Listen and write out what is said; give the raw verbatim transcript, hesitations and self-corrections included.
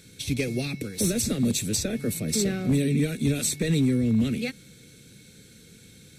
to get Whoppers. Well, that's not much of a sacrifice. No. I mean, you're not, you're not spending your own money. Yeah.